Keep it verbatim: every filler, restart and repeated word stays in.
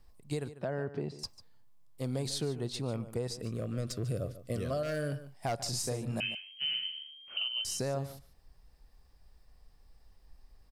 get a therapist, and make sure that you invest in your mental health and yeah. learn how to say no. Self.